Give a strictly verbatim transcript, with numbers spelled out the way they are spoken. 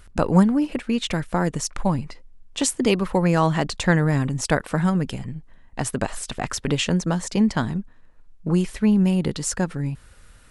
But when we had reached our farthest point, just the day before we all had to turn around and start for home again, as the best of expeditions must in time, we three made a discovery.